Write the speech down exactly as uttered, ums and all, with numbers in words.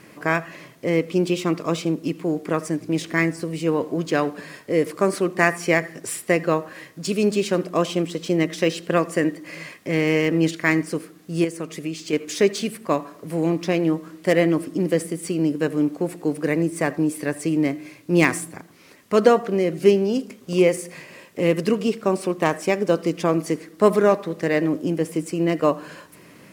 pięćdziesiąt osiem i pół procent mieszkańców wzięło udział w konsultacjach, z tego dziewięćdziesiąt osiem przecinek sześć procent mieszkańców jest oczywiście przeciwko włączeniu terenów inwestycyjnych we Wątkówku w granice administracyjne miasta. Podobny wynik jest w drugich konsultacjach dotyczących powrotu terenu inwestycyjnego